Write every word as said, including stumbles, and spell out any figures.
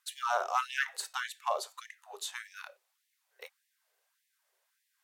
So I, I liked those parts of God of War two that